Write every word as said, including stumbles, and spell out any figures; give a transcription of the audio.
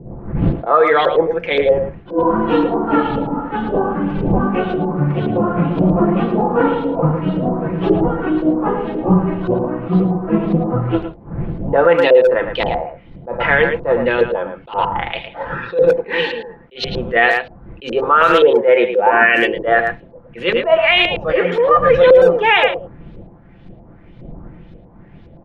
Oh, you're all implicated. No one knows that I'm gay. My parents don't know that I'm bi. Is she deaf? Is your mommy and daddy blind and deaf? Because if they ain't, it's probably gay.